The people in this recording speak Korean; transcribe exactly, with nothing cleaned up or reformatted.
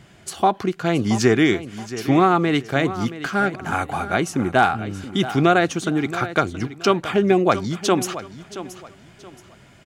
서아프리카의 니제르, 중앙아메리카의 니카라과가 있습니다. 이 두 나라의 출산율이 각각 육 점 팔 명과 이 점 사